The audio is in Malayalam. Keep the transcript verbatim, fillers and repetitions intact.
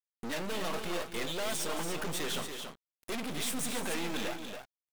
ഞങ്ങൾ നടത്തിയ എല്ലാ ശ്രമങ്ങൾക്കും ശേഷം എനിക്ക് വിശ്വസിക്കാൻ കഴിയുന്നില്ല